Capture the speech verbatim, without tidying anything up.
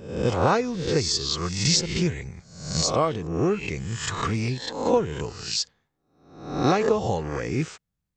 Tile faces were disappearing and started working to create corridors, like a hallway